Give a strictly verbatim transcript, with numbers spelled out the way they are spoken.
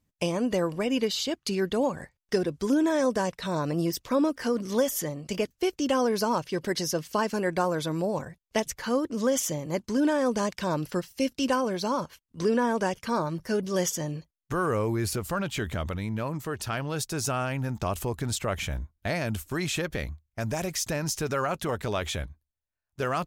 And they're ready to ship to your door. Go to Blue Nile dot com and use promo code LISTEN to get fifty dollars off your purchase of five hundred dollars or more. That's code LISTEN at Blue Nile dot com for fifty dollars off. Blue Nile dot com, code LISTEN. Burrow is a furniture company known for timeless design and thoughtful construction, and free shipping, and that extends to their outdoor collection. Their outdoor